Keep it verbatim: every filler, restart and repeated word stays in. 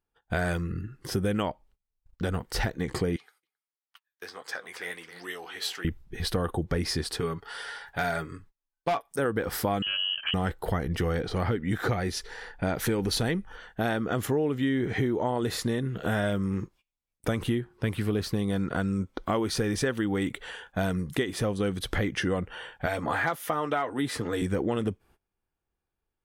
Um, so they're not they're not technically there's not technically any real history historical basis to them, um, but they're a bit of fun. And I quite enjoy it, so I hope you guys uh, feel the same. Um, and for all of you who are listening, um, thank you, thank you for listening. And, and I always say this every week: um, get yourselves over to Patreon. Um, I have found out recently that one of the